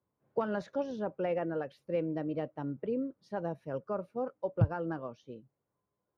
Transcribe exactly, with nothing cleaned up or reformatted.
Quan les coses apleguen a l'extrem de mirar tan prim, s'ha de fer el cor fort o plegar el negoci.